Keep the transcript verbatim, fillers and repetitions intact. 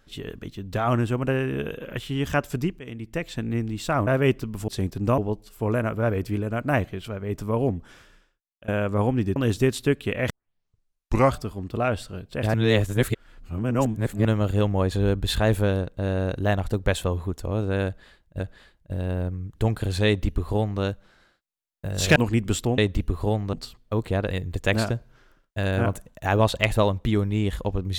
Een beetje down en zo, maar de, als je je gaat verdiepen in die tekst en in die sound. Wij weten bijvoorbeeld, zingt een dan bijvoorbeeld voor Lennart, wij weten wie Lennart Nijg is, wij weten waarom. Uh, waarom die dit. Dan is dit stukje echt prachtig om te luisteren. Het is echt ja, een, echt een, een, een, een nummer heel mooi. Ze beschrijven uh, Lennart ook best wel goed hoor. De, uh, uh, donkere zee, diepe gronden. Uh, Schijn nog niet bestond. Zee, diepe gronden. Ook ja, de, in de teksten. Ja. Uh, ja. Want hij was echt wel een pionier op het